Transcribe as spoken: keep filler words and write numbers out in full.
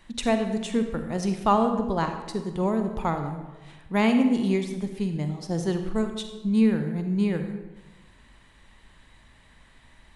The tread of the trooper, as he followed the black to the door of the parlor, rang in the ears of the females as it approached nearer and nearer.